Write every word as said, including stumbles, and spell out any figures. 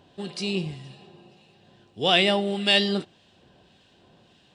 ويوم القيامة